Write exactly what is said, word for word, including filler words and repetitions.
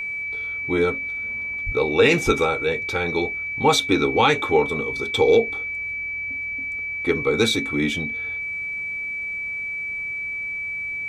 where the length of that rectangle must be the y-coordinate of the top, given by this equation,